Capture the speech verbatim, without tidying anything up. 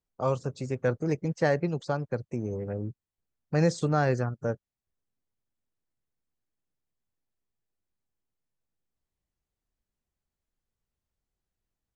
और सब चीजें करती है, लेकिन चाय भी नुकसान करती है भाई। मैंने सुना है जहां तक।